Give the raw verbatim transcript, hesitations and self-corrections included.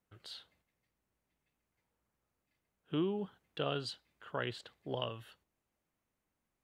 Who does Christ love?